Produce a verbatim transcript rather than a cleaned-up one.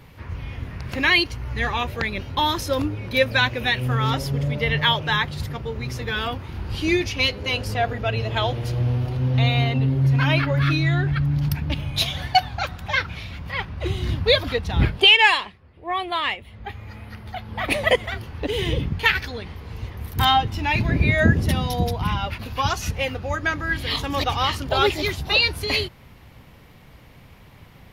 Tonight, they're offering an awesome give back event for us, which we did at Outback just a couple of weeks ago. Huge hit, thanks to everybody that helped. And tonight we're here. We have a good time. Dana, we're on live. Cackling. Uh, tonight we're here till uh, the bus and the board members and some of the awesome dogs. Oh, here's Fancy.